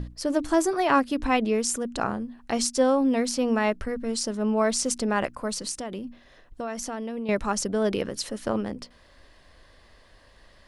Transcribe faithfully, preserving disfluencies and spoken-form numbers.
So the pleasantly occupied years slipped on, I still nursing my purpose of a more systematic course of study, though I saw no near possibility of its fulfillment.